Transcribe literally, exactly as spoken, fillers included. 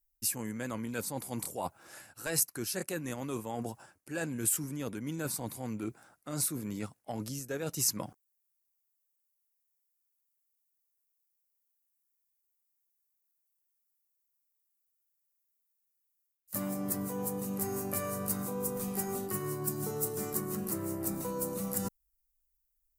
humaine en mille neuf cent trente-trois. Reste que chaque année en novembre plane le souvenir de mille neuf cent trente-deux, un souvenir en guise d'avertissement.